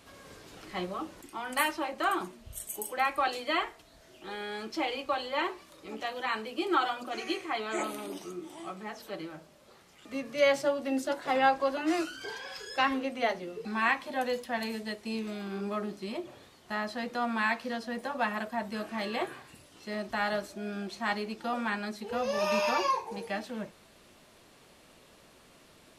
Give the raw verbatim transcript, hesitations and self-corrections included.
खाइबो अंडा सहित कुकुड़ा कलिजा छेली कलिजा एमता रांधि की नरम करिकी खाइबा अभ्यास करिबा दीदी ए सब जिनस खाइबा को कहीं दिया माँ क्षीर छुआ जी बढ़ुची ता सहित माँ क्षीर सहित बाहर खाद्य खाइले से तार शारीरिक मानसिक बौद्धिक विकास घटे।